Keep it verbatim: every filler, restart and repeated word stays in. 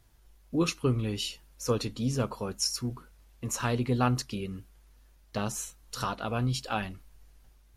Ursprünglich sollte dieser Kreuzzug ins Heilige Land gehen, das trat aber nicht ein.